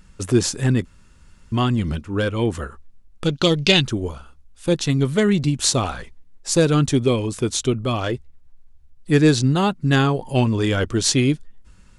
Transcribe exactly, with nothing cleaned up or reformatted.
As this enigmatic monument read over, but Gargantua, fetching a very deep sigh, said unto those that stood by, It is not now only, I perceive,